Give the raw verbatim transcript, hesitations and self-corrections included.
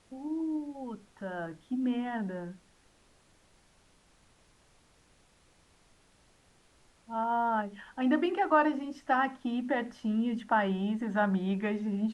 Puta, que merda. Ai, ainda bem que agora a gente está aqui pertinho de países, amigas, a gente